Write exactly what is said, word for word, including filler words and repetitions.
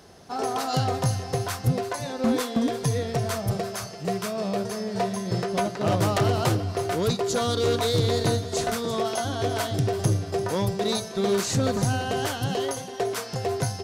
ওই চরণের ছোঁয়ায় অমৃত সুধা